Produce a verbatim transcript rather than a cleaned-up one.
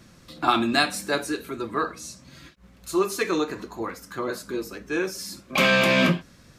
Um, and that's that's it for the verse. So let's take a look at the chorus. The chorus goes like this.